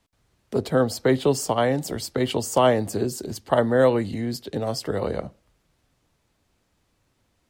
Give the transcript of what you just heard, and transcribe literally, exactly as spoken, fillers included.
The term spatial science or spatial sciences is primarily used in Australia.